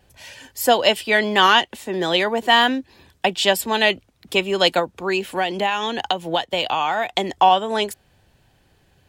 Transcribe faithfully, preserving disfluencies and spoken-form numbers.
So if you're not familiar with them, I just want to give you like a brief rundown of what they are, and all the links